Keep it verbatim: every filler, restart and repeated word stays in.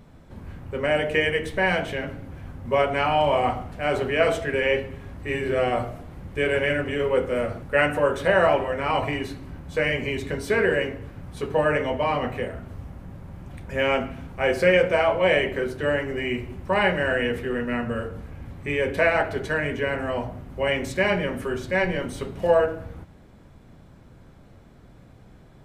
the Medicaid expansion, but now, uh, as of yesterday, he uh, did an interview with the Grand Forks Herald where now he's saying he's considering supporting Obamacare. And I say it that way because during the primary, if you remember, he attacked Attorney General Wayne Stenehjem for Stenehjem's support